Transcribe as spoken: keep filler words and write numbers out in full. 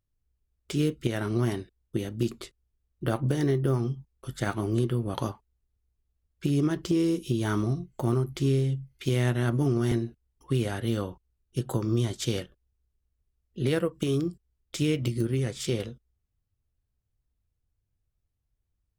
tye pyerangwen wiye abic dok bene dong ocako ngido woko. Pii matye i yamo kono tye pyera abongwen wiye aryo i kom mia acel. Lyeto piny tye digri acel.